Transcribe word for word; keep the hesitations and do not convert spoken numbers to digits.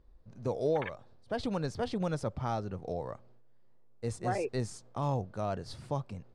the aura, especially when especially when it's a positive aura. It's it's, right. it's oh god, it's fucking